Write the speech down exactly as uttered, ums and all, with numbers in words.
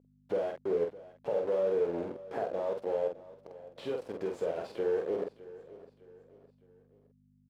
back with Paul Rudd and Patton Oswalt. Just a disaster. It was